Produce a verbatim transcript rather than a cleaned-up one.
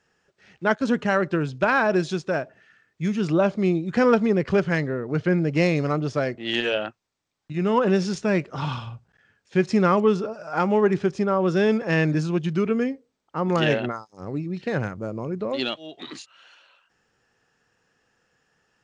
Not because her character is bad. It's just that you just left me. You kind of left me in a cliffhanger within the game, and I'm just like, yeah, you know. And it's just like, oh, fifteen hours. I'm already fifteen hours in, and this is what you do to me. I'm like, yeah. nah, we we can't have that, Naughty Dog. You know.